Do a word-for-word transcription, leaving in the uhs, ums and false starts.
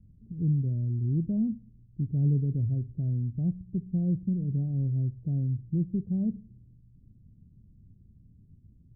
in der Leber. Die Galle wird auch als Gallensaft bezeichnet oder auch als Gallenflüssigkeit.